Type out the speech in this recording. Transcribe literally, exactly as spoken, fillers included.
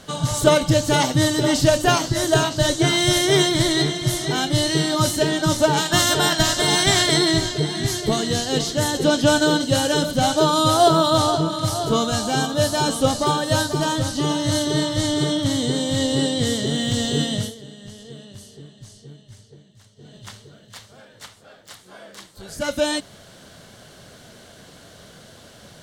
سالك تحویل میشه تحت لحظگی امیری حسین و فهنه ملمی پای عشق تو جنون گرفتم و تو بزن به دست و پایم زنجیر تو صفحه